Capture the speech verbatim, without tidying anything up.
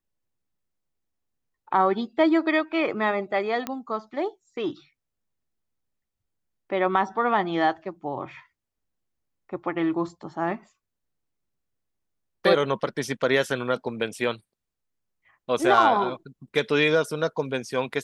Ahorita yo creo que me aventaría algún cosplay, sí. Pero más por vanidad que por, que por el gusto, ¿sabes? Pero no participarías en una convención. O sea, no. Que tú digas una convención que